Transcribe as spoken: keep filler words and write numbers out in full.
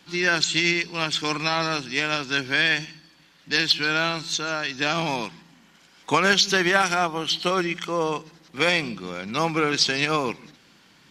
Y así unas jornadas llenas de fe, de esperanza y de amor. Con este viaje apostólico vengo en nombre del Señor,